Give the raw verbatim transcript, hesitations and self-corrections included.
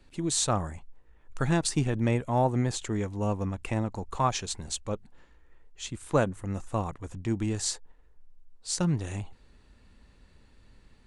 He was sorry. Perhaps he had made all the mystery of love a mechanical cautiousness, but she fled from the thought with a dubious, "Someday."